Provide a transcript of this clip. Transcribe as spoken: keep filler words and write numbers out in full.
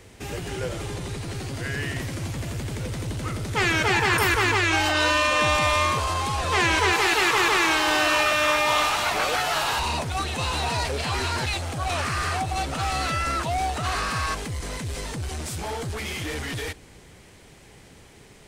Smoke weed every day.